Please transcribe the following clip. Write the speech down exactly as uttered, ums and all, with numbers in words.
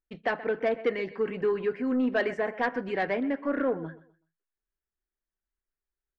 città protette nel corridoio che univa l'esarcato di Ravenna con Roma.